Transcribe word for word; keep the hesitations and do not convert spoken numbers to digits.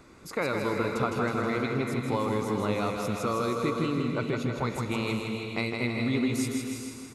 This guy does a little bit of touch around the rim. He can hit some floaters and layups, and so fifteen efficient points a game, and, and really